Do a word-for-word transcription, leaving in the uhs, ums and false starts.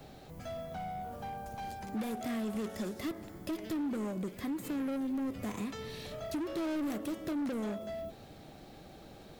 Đề tài việc thử thách các tông đồ được Thánh Phaolô mô tả: chúng tôi là các tông đồ